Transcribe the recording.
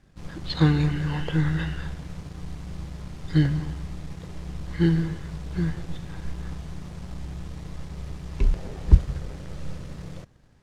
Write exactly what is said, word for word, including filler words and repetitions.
Something you want to remember. Mm. Mm. Mm.